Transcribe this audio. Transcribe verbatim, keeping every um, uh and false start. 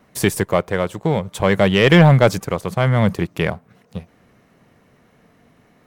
수 있을 것 같아가지고 저희가 예를 한 가지 들어서 설명을 드릴게요.